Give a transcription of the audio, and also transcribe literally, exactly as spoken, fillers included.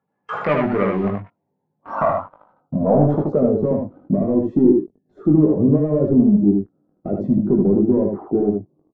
쳐다보더라고요. 하, 너무 속상해서 말없이 술을 얼마나 마셨는지 아침부터 머리도 아프고